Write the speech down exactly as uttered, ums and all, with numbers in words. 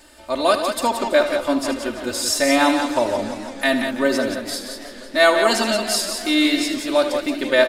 I'd like to talk about the concept of the sound column and resonance. Now, resonance is, if you like to think about